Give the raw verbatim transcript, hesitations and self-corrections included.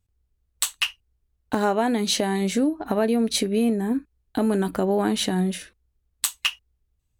aha baana nshanju abari omu kibiina hamwe na kabo ow'anshanju.